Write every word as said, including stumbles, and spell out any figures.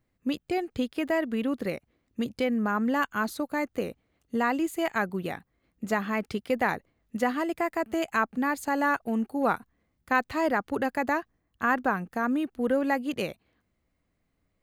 ᱢᱤᱫᱴᱟᱝ ᱴᱷᱤᱠᱟᱹᱫᱟᱨ ᱵᱤᱨᱩᱫᱷ ᱨᱮ ᱢᱤᱫᱴᱟᱝ ᱢᱟᱢᱞᱟ ᱟᱥᱳᱠᱟᱭᱛᱮ ᱞᱟᱹᱞᱤᱥ ᱮ ᱟᱹᱜᱩᱭᱟ, ᱡᱟᱦᱟᱸᱭ ᱴᱷᱤᱠᱟᱹᱫᱟᱨ ᱡᱟᱦᱟᱸᱞᱮᱠᱟ ᱠᱟᱛᱮ ᱟᱯᱱᱟᱨ ᱥᱟᱞᱟᱜ ᱩᱱᱠᱩᱣᱟᱜ ᱠᱟᱛᱷᱟᱭ ᱨᱟᱹᱯᱩᱫ ᱟᱠᱟᱫᱟ ᱟᱨᱵᱟᱝ ᱠᱟᱹᱢᱤ ᱯᱩᱨᱟᱹᱣ ᱞᱟᱹᱜᱤᱫ ᱮ